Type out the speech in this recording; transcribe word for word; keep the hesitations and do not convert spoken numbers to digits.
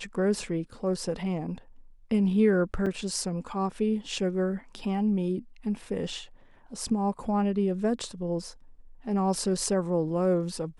grocery close at hand, and here purchase some coffee, sugar, canned meat, and fish, a small quantity of vegetables, and also several loaves of